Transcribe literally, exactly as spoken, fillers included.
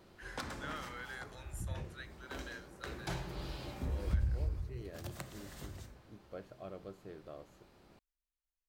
Değil mi? Böyle onun soundtrackleri bile efsane. Evet, o şey yani ilk başta araba sevdası.